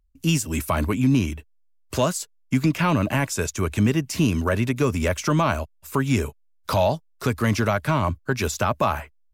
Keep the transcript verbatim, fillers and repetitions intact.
Easily find what you need. Plus, you can count on access to a committed team ready to go the extra mile for you. Call, click Grainger dot com, or just stop by.